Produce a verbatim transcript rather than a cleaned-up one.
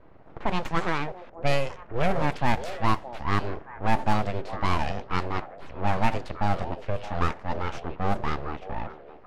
But the real networks that um, we're building today and that we're ready to build in the future, like the national broadband network,